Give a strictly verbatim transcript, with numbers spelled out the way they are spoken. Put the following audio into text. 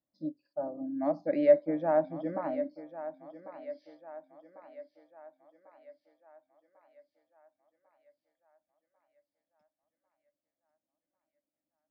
Que que fala? Nossa, e aqui eu já acho demais.